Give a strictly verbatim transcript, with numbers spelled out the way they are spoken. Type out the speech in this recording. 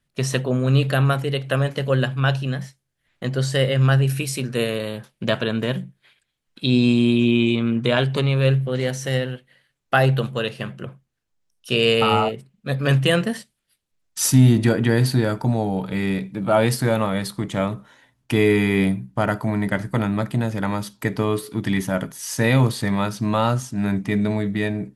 que se comunican más directamente con las máquinas, entonces es más difícil de, de aprender. Y de alto nivel podría ser Python, por ejemplo, Ah, que, ¿me, me entiendes? sí, yo, yo he estudiado como, eh, había estudiado, no había escuchado que para comunicarse con las máquinas era más que todo utilizar C o C++, no entiendo muy bien